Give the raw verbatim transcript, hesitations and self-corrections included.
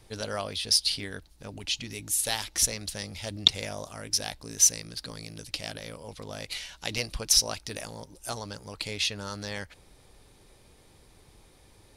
that are always just here, which do the exact same thing. Head and tail are exactly the same as going into the C A D A overlay. I didn't put selected ele element location on there.